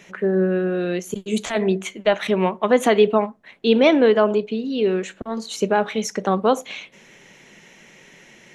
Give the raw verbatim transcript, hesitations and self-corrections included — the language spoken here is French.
que c'est juste un mythe, d'après moi. En fait, ça dépend. Et même dans des pays, euh, je pense, je sais pas après ce que tu en penses,